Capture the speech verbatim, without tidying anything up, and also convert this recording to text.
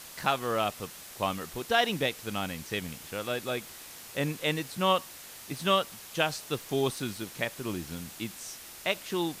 cover up a climate report dating back to the nineteen seventies, right? Like, like, and and it's not it's not just the forces of capitalism. It's actual